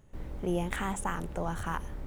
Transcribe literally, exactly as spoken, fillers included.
เลี้ยงค่ะสามตัวค่ะ